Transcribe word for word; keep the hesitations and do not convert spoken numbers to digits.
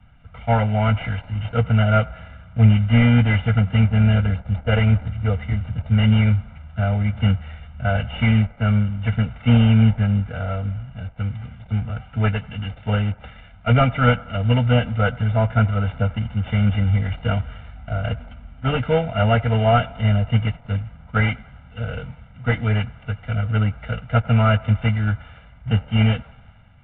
car launcher. So you just open that up. When you do, there's different things in there. There's some settings. If you go up here to this menu uh, where you can uh, choose some different themes and um, some, some uh, the way that it displays. I've gone through it a little bit, but there's all kinds of other stuff that you can change in here. So uh, it's really cool. I like it a lot, and I think it's a great, uh, great way to, to kind of really customize, configure this unit